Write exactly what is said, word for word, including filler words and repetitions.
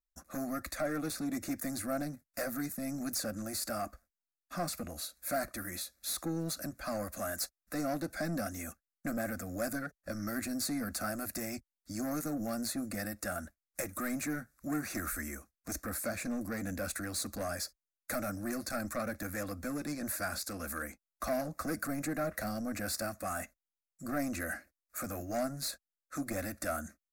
who work tirelessly to keep things running, everything would suddenly stop. Hospitals, factories, schools, and power plants, they all depend on you. No matter the weather, emergency, or time of day, you're the ones who get it done. At Grainger, we're here for you with professional-grade industrial supplies. Count on real-time product availability and fast delivery. Call, click Grainger dot com, or just stop by. Grainger, for the ones who get it done.